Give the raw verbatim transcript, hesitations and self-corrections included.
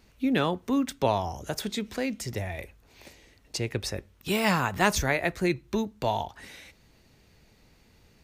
You know, boot ball. That's what you played today. Jacob said, yeah, that's right. I played boot ball.